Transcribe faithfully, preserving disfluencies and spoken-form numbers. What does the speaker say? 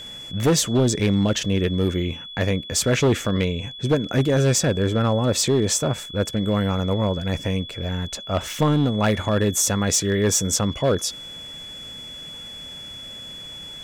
This was a much needed movie, I think, especially for me. There's been, like, as I said, there's been a lot of serious stuff that's been going on in the world, and I think that a fun, lighthearted, semi-serious in some parts